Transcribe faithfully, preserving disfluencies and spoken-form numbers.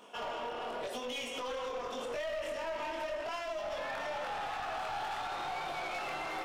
Es un día histórico porque ustedes se han manifestado.